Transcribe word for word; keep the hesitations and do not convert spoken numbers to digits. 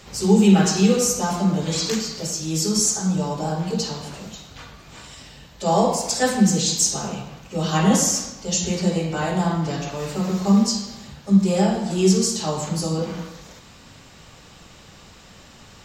So wie Matthäus davon berichtet, dass Jesus am Jordan getauft wird. Dort treffen sich zwei, Johannes, der später den Beinamen der Täufer bekommt, und der Jesus taufen soll.